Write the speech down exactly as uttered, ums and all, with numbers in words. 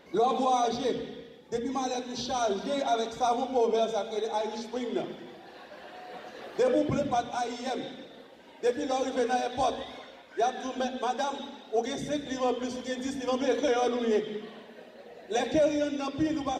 L'homme boit âgé, depuis malade chargé avec savon pauvre, ça fait Irish Spring. Depuis pour le pas A I M, depuis l'arrivée dans l'aéroport, il y a tout, madame, on a cinq livres plus, on a dix livres plus, et on a les carrières dans le pile,